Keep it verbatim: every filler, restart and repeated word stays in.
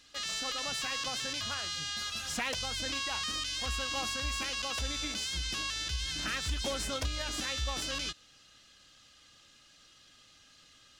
Só dá uma sai, coça e me cade. Sai, coça e me dá. Coça, coça e me sai, coça e me diz. Raspe, coça minha, sai, coça e me.